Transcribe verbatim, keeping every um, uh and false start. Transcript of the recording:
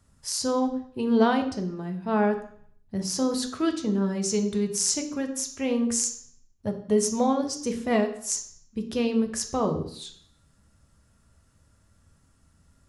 so enlighten my heart, and so scrutinize into its secret springs that the smallest defects became exposed.